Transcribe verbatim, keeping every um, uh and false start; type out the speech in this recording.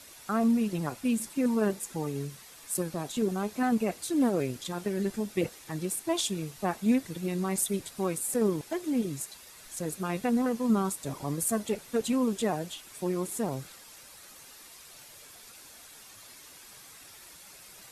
I'm reading out these few words for you, so that you and I can get to know each other a little bit, and especially that you could hear my sweet voice. So, at least, says my venerable master on the subject, but you'll judge for yourself.